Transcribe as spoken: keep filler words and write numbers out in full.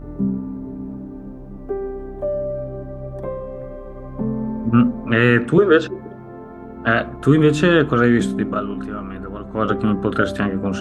Mm, E tu invece, eh, tu invece cosa hai visto di bello ultimamente? Qualcosa che mi potresti anche consigliare?